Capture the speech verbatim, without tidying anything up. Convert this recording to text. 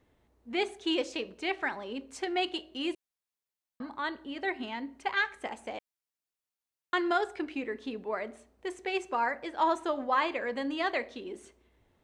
This key is shaped differently to make it easy on either hand to access it. On most computer keyboards, the spacebar is also wider than the other keys.